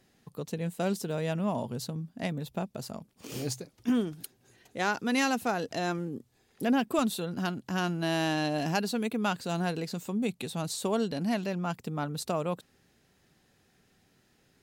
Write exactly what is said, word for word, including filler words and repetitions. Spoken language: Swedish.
Och till din födelsedag i januari som Emils pappa sa. Just det. Ja, men i alla fall, um, den här konsuln, han, han uh, hade så mycket mark så han hade liksom för mycket så han sålde en hel del mark till Malmö stad också.